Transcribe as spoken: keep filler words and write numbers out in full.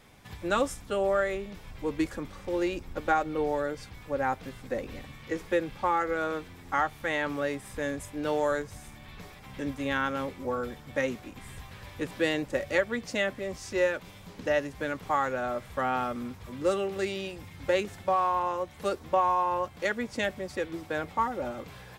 No story will be complete about Norris without this van. It's been part of our family since Norris and Deanna were babies. It's been to every championship that he's been a part of, from Little League, baseball, football, every championship he's been a part of.